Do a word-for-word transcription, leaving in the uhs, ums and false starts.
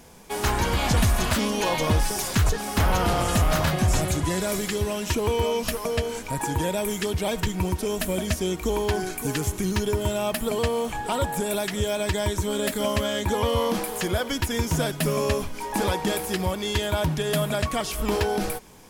Just the two of us. Ah. And together we go run show. And together we go drive big motor for the Seiko. We go still there when I blow. I don't tell like the other guys where they come and go. Till everything's settled. Till I get the money and I day on that cash flow.